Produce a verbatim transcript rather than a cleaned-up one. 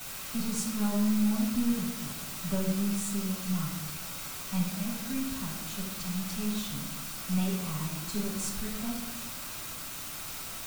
It is growing more beautiful, though you see it not, and every touch of temptation may add to its perfection.